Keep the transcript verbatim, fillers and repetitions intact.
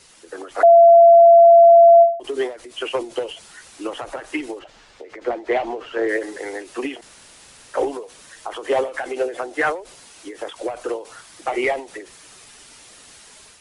de nuestra... Como tú bien has dicho, son dos los atractivos eh, que planteamos eh, en, en el turismo. Uno, asociado al Camino de Santiago, y esas cuatro variantes